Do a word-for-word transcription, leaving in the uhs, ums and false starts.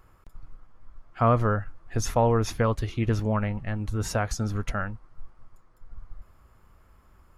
However, his followers fail to heed his warning and the Saxons return.